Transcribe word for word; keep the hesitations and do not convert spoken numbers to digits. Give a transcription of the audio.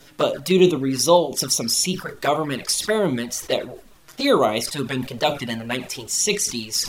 but due to the results of some secret government experiments that theorized to have been conducted in the nineteen sixties,